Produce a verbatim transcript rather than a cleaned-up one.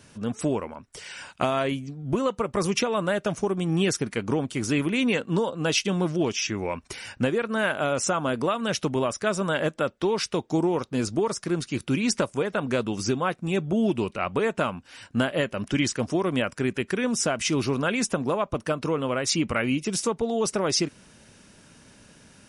форумом. Было, прозвучало на этом форуме несколько громких заявлений, но начнем мы вот с чего. Наверное, самое главное, что было сказано, это то, что курортный сбор с крымских туристов в этом году взимать не будут. Об этом на этом туристском форуме «Открытый Крым» сообщил журналистам глава подконтрольного России правительства полуострова Сергей